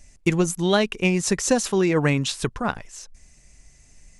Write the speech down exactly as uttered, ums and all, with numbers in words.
It was like a successfully arranged surprise.